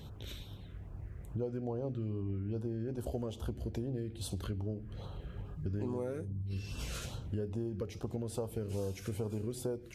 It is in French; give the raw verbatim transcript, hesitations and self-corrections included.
Il y a des moyens de... Il y a des, il y a des fromages très protéinés qui sont très bons. Il y a des... Ouais. Il y a des... Bah, tu peux commencer à faire... Tu peux faire des recettes.